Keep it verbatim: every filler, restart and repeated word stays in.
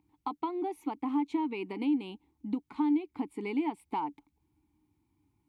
अपंग स्वतःच्या वेदनेने दुःखाने खचलेले असतात.